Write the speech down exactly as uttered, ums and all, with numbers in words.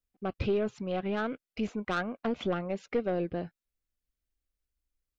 Matthäus Merian diesen Gang als langes Gewölbe.